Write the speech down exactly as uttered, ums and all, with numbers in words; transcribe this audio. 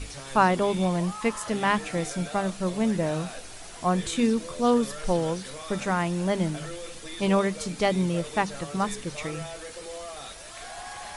Fied old woman fixed a mattress in front of her window on two clothes poles for drying linen, in order to deaden the effect of musketry.